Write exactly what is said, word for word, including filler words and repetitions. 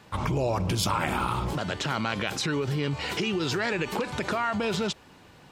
Claude Desire. By the time I got through with him, he was ready to quit the car business